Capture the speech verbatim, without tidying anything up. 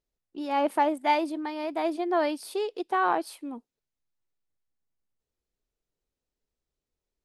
E aí faz dez de manhã e dez de noite e tá ótimo.